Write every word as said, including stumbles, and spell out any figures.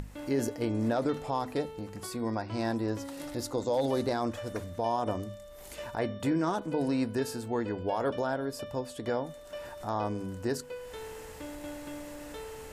is another pocket. You can see where my hand is. This goes all the way down to the bottom. I do not believe this is where your water bladder is supposed to go. Um, this